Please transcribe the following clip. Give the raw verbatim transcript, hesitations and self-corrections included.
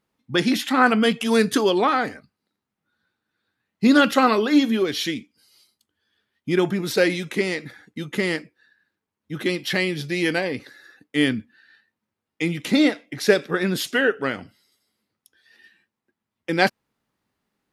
but he's trying to make you into a lion. He's not trying to leave you a sheep. You know, people say you can't, you can't, you can't change D N A, and and you can't except for in the spirit realm. And that's